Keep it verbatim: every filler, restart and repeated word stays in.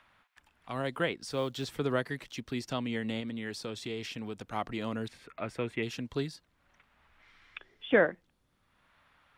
All right, great. So just for the record, could you please tell me your name and your association with the Property Owners Association, please? Sure.